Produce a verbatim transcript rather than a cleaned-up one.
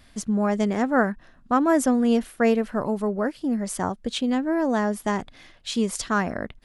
Because more than ever, Mama is only afraid of her overworking herself, but she never allows that she is tired.